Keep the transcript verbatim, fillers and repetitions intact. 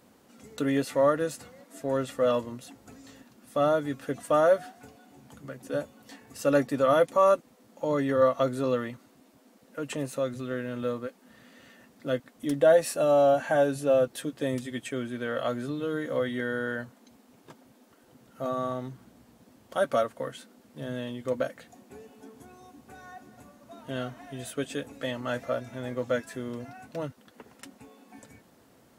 Three is for artists, four is for albums. Five, you pick five, go back to that. Select either iPod or your auxiliary. I'll change to auxiliary in a little bit. Like your dice uh, has uh, two things you could choose, either auxiliary or your um, iPod, of course. And then you go back. You know, you just switch it, bam, iPod, and then go back to one.